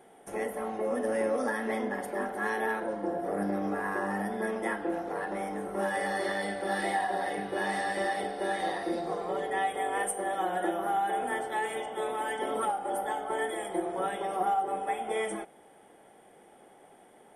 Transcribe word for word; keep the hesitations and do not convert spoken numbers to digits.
Gözüm buğduyul amen başta kara kulu burnum bağrının canlı amen vay ay ay vay ay vay ay ay vay ay buğdayın aslı ağrı ağrım aşağı üstü acı ha mustafanın boyu halım ben gezim